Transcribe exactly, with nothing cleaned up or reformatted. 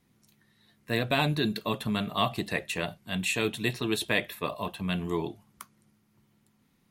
They abandoned Ottoman architecture and showed little respect for Ottoman rule.